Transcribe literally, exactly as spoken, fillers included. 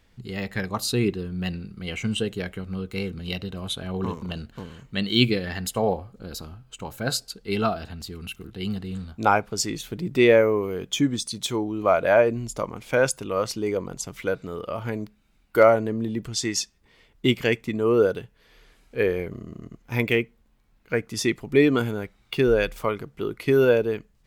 Ja, jeg kan da godt se det, men, men jeg synes ikke, jeg har gjort noget galt, men ja, det er da også ærgerligt, mm, men, mm. men ikke, at han står, altså, står fast, eller at han siger undskyld. Det er ingen af delene. Nej, præcis, fordi det er jo typisk de to udveje, der er. Enten står man fast, eller også ligger man sig fladt ned, og han gør nemlig lige præcis ikke rigtig noget af det. Øhm, han kan ikke rigtig se problemet, han er ked af, at folk er blevet ked af det,